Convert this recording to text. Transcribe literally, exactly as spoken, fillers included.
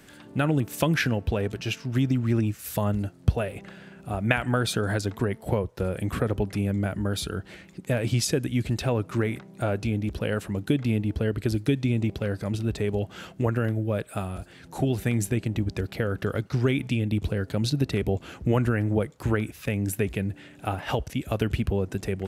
not only functional play, but just really, really fun play. Uh, Matt Mercer has a great quote, the incredible D M Matt Mercer. Uh, he said that you can tell a great uh, D and D player from a good D and D player because a good D and D player comes to the table wondering what uh, cool things they can do with their character. A great D and D player comes to the table wondering what great things they can uh, help the other people at the table